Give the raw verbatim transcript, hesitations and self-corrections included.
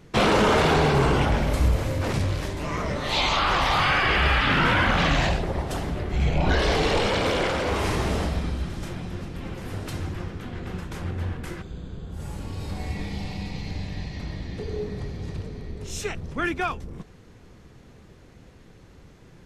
Shit! Where'd he go?